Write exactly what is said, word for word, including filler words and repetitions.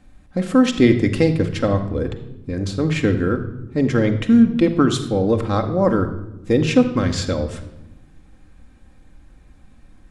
I first ate the cake of chocolate, then some sugar, and drank two dippers full of hot water, then shook myself.